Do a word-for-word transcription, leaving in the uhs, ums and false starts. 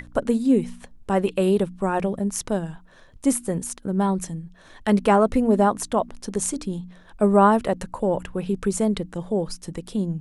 But the youth, by the aid of bridle and spur, distanced the mountain, and galloping without stop to the city, arrived at the court where he presented the horse to the king.